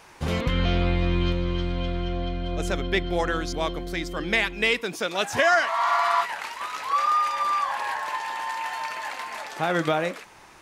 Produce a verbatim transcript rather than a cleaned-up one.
Let's have a big Borders welcome, please, for Matt Nathanson. Let's hear it. Hi, everybody.